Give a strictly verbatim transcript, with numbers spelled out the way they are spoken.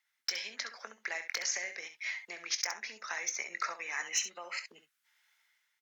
Der Hintergrund bleibt derselbe, nämlich Dumpingpreise in koreanischen Werften.